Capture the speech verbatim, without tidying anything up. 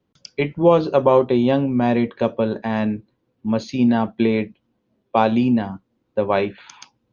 It was about a young married couple and Masina played Paulina, the wife.